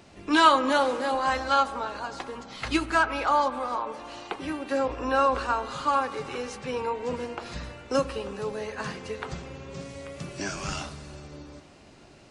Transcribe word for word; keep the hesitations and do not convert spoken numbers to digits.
No, no, no, I love my husband. You've got me all wrong. You don't know how hard it is being a woman looking the way I do. Yeah, well...